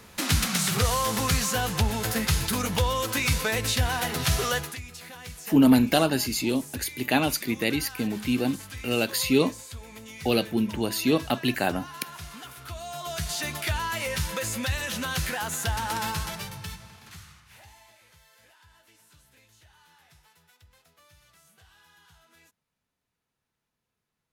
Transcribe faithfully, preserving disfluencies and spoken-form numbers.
Fonamentar la decisió explicant els criteris que motiven l'elecció o la puntuació aplicada.